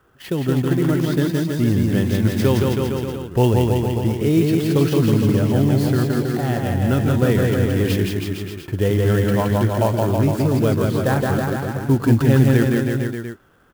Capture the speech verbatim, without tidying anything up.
Children pretty much since the invention of children. Bullying, the age of social media only serves to add another layer to the issue. Today, Mary talks with Doctor Lisa Weber Stafford, who contends there